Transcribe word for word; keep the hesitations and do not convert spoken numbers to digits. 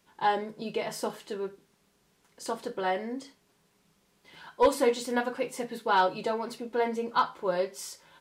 um, you get a softer, softer blend. Also, just another quick tip as well, you don't want to be blending upwards